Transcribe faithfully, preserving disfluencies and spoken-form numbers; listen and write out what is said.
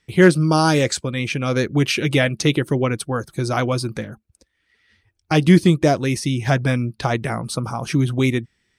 Here's my explanation of it, which, again, take it for what it's worth because I wasn't there. I do think that Lacey had been tied down somehow. She was weighted